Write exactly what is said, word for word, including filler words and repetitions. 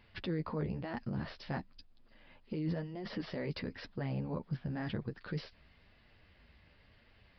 After recording that last fact, it is unnecessary to explain what was the matter with Chris.